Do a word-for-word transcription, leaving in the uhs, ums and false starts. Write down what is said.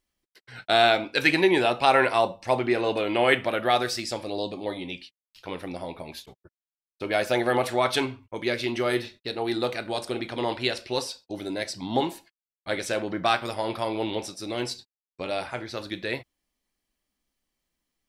Um, if they continue that pattern, I'll probably be a little bit annoyed, but I'd rather see something a little bit more unique coming from the Hong Kong store. So guys, thank you very much for watching. Hope you actually enjoyed getting a wee look at what's going to be coming on P S Plus over the next month. Like I said, we'll be back with the Hong Kong one once it's announced. But uh, have yourselves a good day.